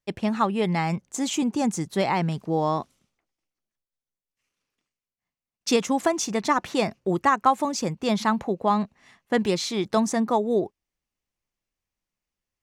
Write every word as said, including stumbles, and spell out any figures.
也偏好越南，资讯电子最爱美国。解除分歧的诈骗，五大高风险电商曝光，分别是东森购物、